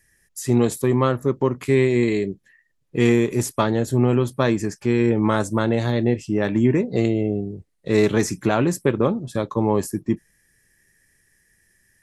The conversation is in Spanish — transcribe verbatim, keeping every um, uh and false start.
Si no estoy mal, fue porque eh, España es uno de los países que más maneja energía libre, eh, eh, reciclables, perdón, o sea, como este tipo.